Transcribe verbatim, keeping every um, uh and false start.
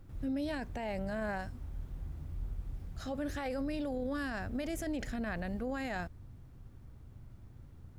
มันไม่อยากแต่งอ่ะเขาเป็นใครก็ไม่รู้อ่ะไม่ได้สนิทขนาดนั้นด้วยอ่ะ